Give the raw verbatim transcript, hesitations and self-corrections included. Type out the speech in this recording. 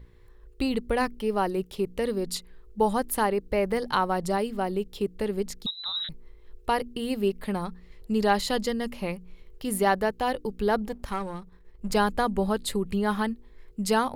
ਭੀੜ ਭੜੱਕੇ ਵਾਲੇ ਖੇਤਰ ਵਿੱਚ ਬਹੁਤ ਸਾਰੇ ਪੈਦਲ ਆਵਾਜਾਈ ਵਾਲੇ ਖੇਤਰ ਵਿੱਚ ਕੀਤਾ ਹੈ, ਪਰ ਇਹ ਵੇਖਣਾ ਨਿਰਾਸ਼ਾਜਨਕ ਹੈ ਕੀ ਜ਼ਿਆਦਾਤਰ ਉਪਲਬਧ ਥਾਵਾਂ ਜਾਂ ਤਾਂ ਬਹੁਤ ਛੋਟੀਆਂ ਹਨ ਜਾਂ